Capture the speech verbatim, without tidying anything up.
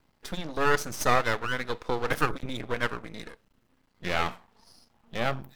between Lurrus and Saga, we're going to go pull whatever we need whenever we need it. Yeah. Yeah.